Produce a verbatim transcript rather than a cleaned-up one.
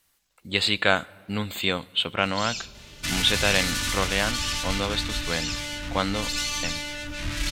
Jessica Nunzio sopranoak Musetaren rolean ondo abestu zuen, Quando en